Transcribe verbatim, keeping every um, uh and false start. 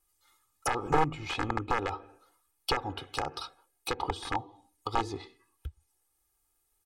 Avenue du Chêne Gala, quarante-quatre, quatre cents Rezé